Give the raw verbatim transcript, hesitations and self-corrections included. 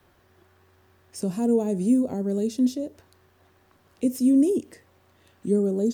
So how do I view our relationship? It's unique. Your relationship